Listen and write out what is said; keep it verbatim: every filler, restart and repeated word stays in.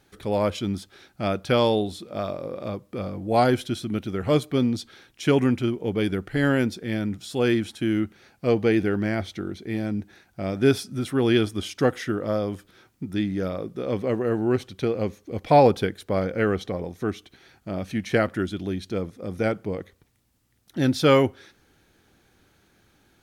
Colossians uh, tells uh, uh, uh, wives to submit to their husbands, children to obey their parents, and slaves to obey their masters. And uh, this this really is the structure of the uh, of, of, Aristotle, of, of politics by Aristotle, the first uh, few chapters at least of, of that book. And so